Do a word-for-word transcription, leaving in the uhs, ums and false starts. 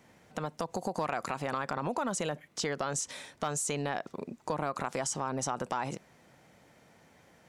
välttämättä ole koko koreografian aikana mukana sillä cheer-tanssin koreografiassa, vaan ne saatetaan